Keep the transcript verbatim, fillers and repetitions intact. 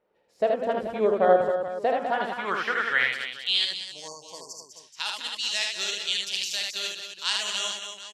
Seven times fewer carbs, seven times fewer sugar grams, and more protein. How can it be that good and taste that good? I don't know.